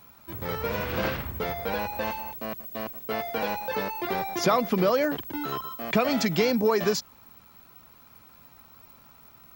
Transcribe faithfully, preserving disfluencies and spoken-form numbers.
Sound familiar? Coming to Game Boy this